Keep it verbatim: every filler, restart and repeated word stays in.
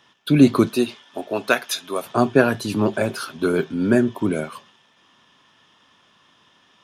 Tous les côtés en contact doivent impérativement être de même couleur.